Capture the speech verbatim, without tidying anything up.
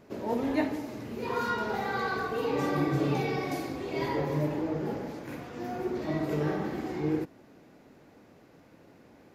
ôm nhá.